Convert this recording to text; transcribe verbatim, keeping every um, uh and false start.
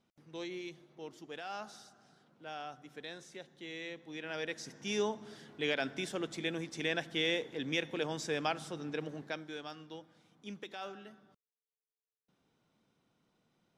Doy por superadas las diferencias que pudieran haber existido. Le garantizo a los chilenos y chilenas que el miércoles once de marzo tendremos un cambio de mando impecable.